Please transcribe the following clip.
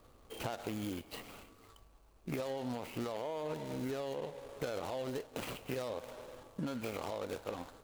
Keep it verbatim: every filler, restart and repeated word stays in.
تقیید، یا مطلقا یا در حال اختیار، نه در حال فرام.